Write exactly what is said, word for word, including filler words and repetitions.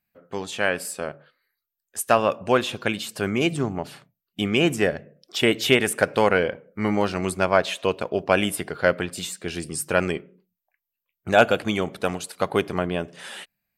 получается, стало большее количество медиумов и медиа, че- через которые мы можем узнавать что-то о политиках и о политической жизни страны. Да, как минимум, потому что в какой-то момент